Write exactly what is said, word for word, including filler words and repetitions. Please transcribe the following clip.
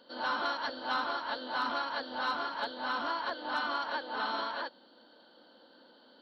अल्लाह अल्लाह अल्लाह अल्लाह अल्लाह अल्लाह अल्लाह।